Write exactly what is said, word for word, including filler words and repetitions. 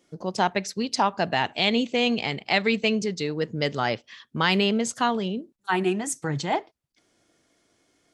Cool Topics, we talk about anything and everything to do with midlife. My name is Colleen. My name is Bridget.